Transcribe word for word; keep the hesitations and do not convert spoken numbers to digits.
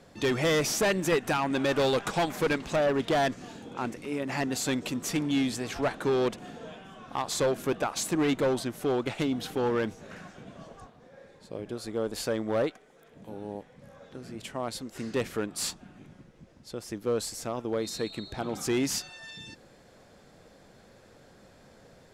Do here, sends it down the middle, a confident player again, and Ian Henderson continues this record at Salford. That's three goals in four games for him. So does he go the same way, or does he try something different? Certainly versatile, the way he's taking penalties.